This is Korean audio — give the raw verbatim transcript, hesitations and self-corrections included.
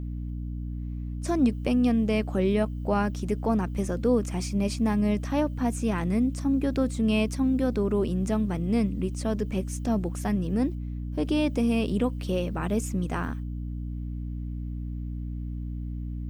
천육백 년대 권력과 기득권 앞에서도 자신의 신앙을 타협하지 않은 청교도 중에 청교도로 인정받는 리처드 백스터 목사님은 회개에 대해 이렇게 말했습니다.